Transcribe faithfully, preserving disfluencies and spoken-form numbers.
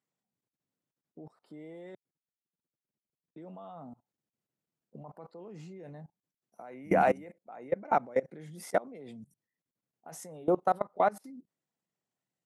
porque tem uma, uma patologia, né? Aí, aí, é, aí é brabo, aí é prejudicial mesmo. Assim, eu tava quase